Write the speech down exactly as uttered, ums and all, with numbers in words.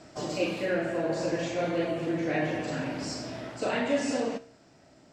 to take care of folks that are struggling through tragic times. So I'm just so